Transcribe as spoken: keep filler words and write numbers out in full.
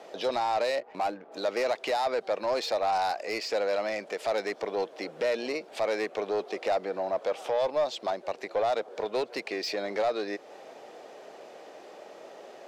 ragionare, ma la vera chiave per noi sarà essere veramente, fare dei prodotti belli, fare dei prodotti che abbiano una performance, ma in particolare prodotti che siano in grado di